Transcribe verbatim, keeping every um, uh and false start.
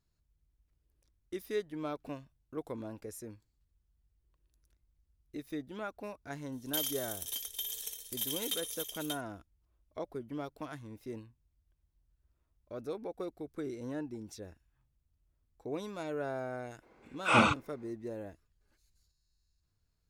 Ife dwumakɔ rokɔ mankɛsɛm. Ife dwumakɔ ahengyinabea a edwuma yi bɛkyerɛ kwan a ɔkɔ dwumakɔ ahemfie no. Ɔdze wo bɔkɔ ekopue enyandenkyira. Kɔ w'enyim ara mma mmfa beebiara.